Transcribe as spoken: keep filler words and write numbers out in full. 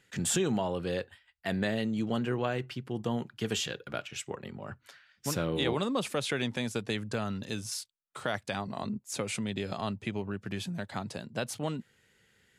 consume all of it. And then you wonder why people don't give a shit about your sport anymore. One, so yeah, one of the most frustrating things that they've done is crack down on social media on people reproducing their content. That's one